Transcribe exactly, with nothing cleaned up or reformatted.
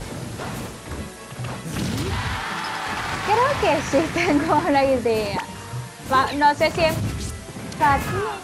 Creo que sí tengo la idea. Va, no sé si...